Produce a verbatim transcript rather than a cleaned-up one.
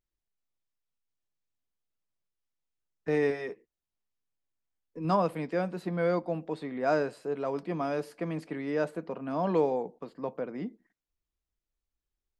Eh, no, definitivamente sí me veo con posibilidades. Eh, La última vez que me inscribí a este torneo lo, pues, lo perdí.